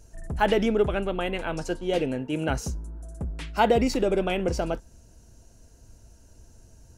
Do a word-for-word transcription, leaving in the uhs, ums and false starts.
Haddadi merupakan pemain yang amat setia dengan timnas. Haddadi sudah bermain bersama